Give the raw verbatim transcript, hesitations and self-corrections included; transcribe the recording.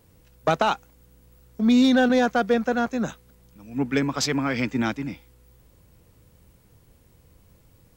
Bata, humihina na yata benta natin ah. Namumroblema kasi mga ahente natin eh.